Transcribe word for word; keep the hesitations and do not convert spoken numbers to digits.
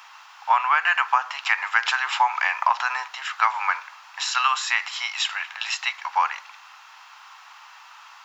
On whether the party can eventually form an alternative government, Mister Loh said he is realistic about it.